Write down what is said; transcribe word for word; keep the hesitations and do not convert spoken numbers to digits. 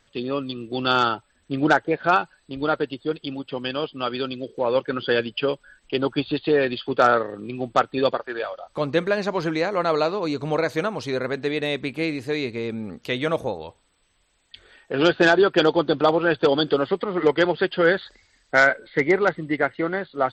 tenido ninguna ninguna queja, ninguna petición y mucho menos no ha habido ningún jugador que nos haya dicho que no quisiese disputar ningún partido a partir de ahora. ¿Contemplan esa posibilidad? ¿Lo han hablado? Oye, ¿cómo reaccionamos si de repente viene Piqué y dice, oye, que, que yo no juego? Es un escenario que no contemplamos en este momento. Nosotros lo que hemos hecho es uh, seguir las indicaciones, las